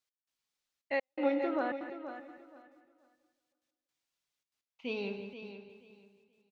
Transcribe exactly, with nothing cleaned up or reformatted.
É muito massa. Sim.